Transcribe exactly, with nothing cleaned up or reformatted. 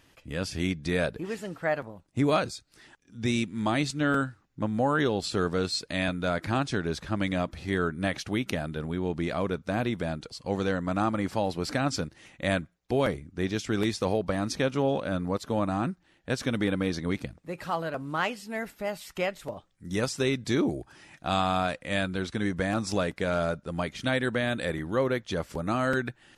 Yes, he did. He was incredible. He was. The Meisner Memorial Service and uh, concert is coming up here next weekend, and we will be out at that event over there in Menominee Falls, Wisconsin. And boy, they just released the whole band schedule and what's going on. It's going to be an amazing weekend. They call it a Meisner Fest schedule. Yes, they do. Uh, and there's going to be bands like uh, the Mike Schneider Band, Eddie Rodick, Jeff Winard,